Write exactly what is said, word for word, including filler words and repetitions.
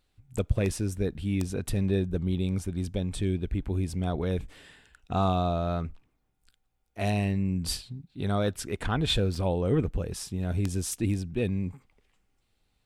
the places that he's attended, the meetings that he's been to, the people he's met with. Uh, and, you know, it's it kind of shows all over the place. You know, he's a, he's been